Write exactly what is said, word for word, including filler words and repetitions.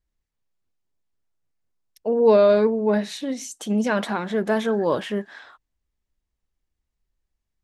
我我是挺想尝试，但是我是